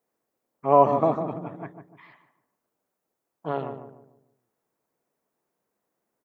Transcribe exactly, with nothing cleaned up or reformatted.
哦。嗯。